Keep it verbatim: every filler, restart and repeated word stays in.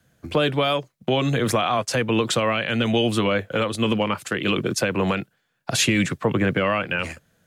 played well, won. It was like, our oh, table looks all right. And then Wolves away. And that was another one after it. You looked at the table and went, that's huge. We're probably going to be all right now. Yeah.